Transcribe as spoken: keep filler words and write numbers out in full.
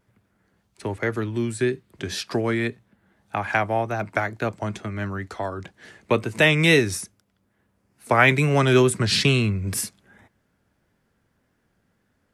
So if I ever lose it, destroy it, I'll have all that backed up onto a memory card. But the thing is, finding one of those machines